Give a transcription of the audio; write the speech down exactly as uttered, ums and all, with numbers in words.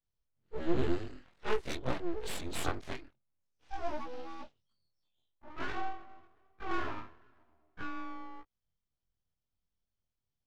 I think I'm missing something.